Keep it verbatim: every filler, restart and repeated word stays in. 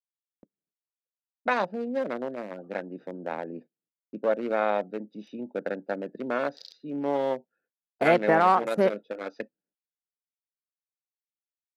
Bah, Favignana non ha grandi fondali, tipo arriva a venticinque trenta metri massimo, Eh tranne una però una se zona c'è una se